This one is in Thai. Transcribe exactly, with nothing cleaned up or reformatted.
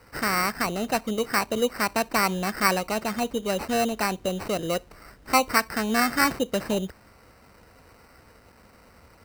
ค่ะค่ะเนื่องจากคุณลูกค้าเป็นลูกค้าประจำนะคะแล้วก็จะให้กิฟต์วอเชอร์ในการเป็นส่วนลดเข้าพักครั้งหน้า ห้าสิบเปอร์เซ็นต์